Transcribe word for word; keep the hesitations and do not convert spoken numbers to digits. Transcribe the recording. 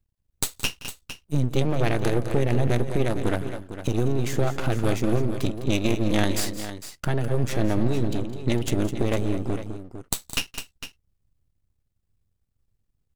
Ente y'amabara garikwera n'agarikwiragura eri omu ishwa aha rubaju rw'omuti n'ebyebinyatsi kandi hariho omushana mwingi n'ebicu birikwera ahaiguru.